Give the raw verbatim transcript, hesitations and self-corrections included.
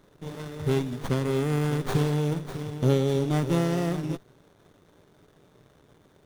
پیکر تو آمدم